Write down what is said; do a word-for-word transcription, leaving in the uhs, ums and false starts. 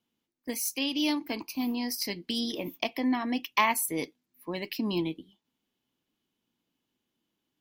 The stadium continues to be an economic asset for the community.